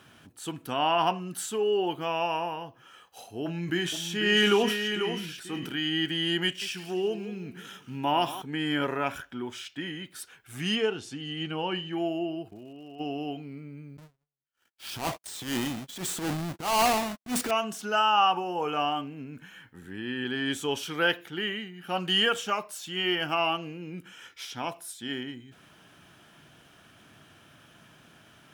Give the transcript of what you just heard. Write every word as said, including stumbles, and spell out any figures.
Som dammsågar, hon bist lustig und rede mit Schwung, mach mir recht lustigs, wir sind noch jung. Schatzi, sie Sonntag ist ganz lang, will ich so schrecklich an dir, Schatzi, hang, Schatzi.